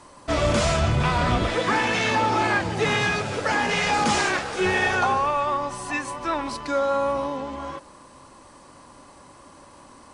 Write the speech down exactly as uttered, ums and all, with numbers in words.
Radioactive, radioactive, all systems go.